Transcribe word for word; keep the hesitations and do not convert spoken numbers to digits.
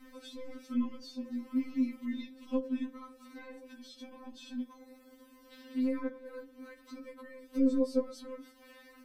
Yeah, back to the grave. There's also a sort of